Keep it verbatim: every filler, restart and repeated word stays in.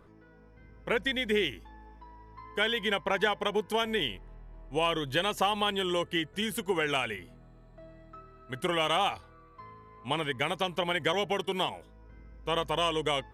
ప్రతినిధి కలిగిన ప్రజాప్రభుత్వాన్ని వారు జనసామాన్యంలోకి తీసుకువెళ్ళాలి. మిత్రులారా, మనది గణతంత్రమని గర్వపడుతున్నాం. తరతరాలుగా